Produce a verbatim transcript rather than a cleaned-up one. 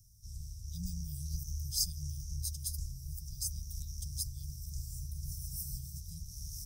And then we have our Seven Mountains just to the north of us that captures a lot of the water coming down from the Arctic.